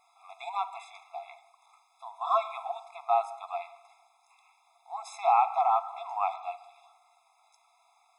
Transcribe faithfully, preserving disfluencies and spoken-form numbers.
Medina तशरीफ लाए तो वहाँ यहूद के पास कबाइल थे, उनसे आकर आपने मुआहिदा किया।